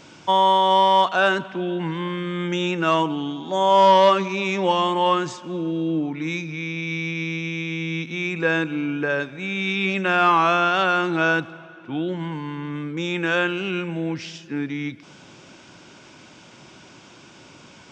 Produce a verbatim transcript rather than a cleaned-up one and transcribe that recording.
براءة من الله ورسوله إلى الذين عاهدتم من المشركين